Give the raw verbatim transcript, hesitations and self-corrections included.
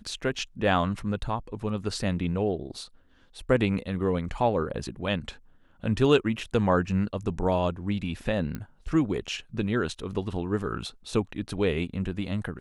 stretched down from the top of one of the sandy knolls, spreading and growing taller as it went, until it reached the margin of the broad, reedy fen, through which the nearest of the little rivers soaked its way into the anchorage.